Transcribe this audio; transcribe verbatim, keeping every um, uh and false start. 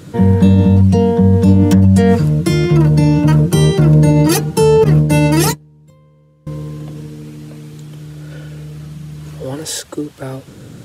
I want to scoop out